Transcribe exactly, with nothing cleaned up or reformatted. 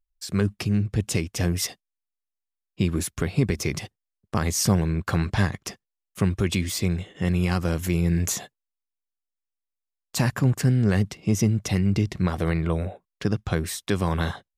smoking potatoes. He was prohibited, by solemn compact, from producing any other viands. Tackleton led his intended mother-in-law to the post of honour.